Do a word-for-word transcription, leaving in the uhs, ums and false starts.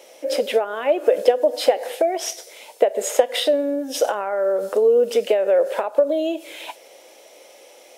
to dry, but double check first that the sections are glued together properly.